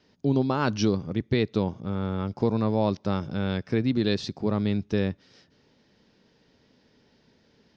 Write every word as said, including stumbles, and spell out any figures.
un omaggio, ripeto, eh, ancora una volta, eh, credibile sicuramente